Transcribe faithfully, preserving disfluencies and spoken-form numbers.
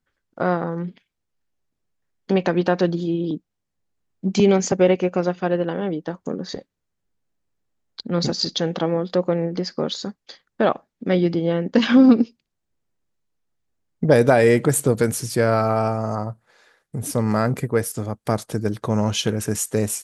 Ehm, Mi è capitato di, di non sapere che cosa fare della mia vita, quello sì. Non so se c'entra molto con il discorso, però meglio di niente. Beh, dai, questo penso sia, insomma, anche questo fa parte del conoscere se stessi,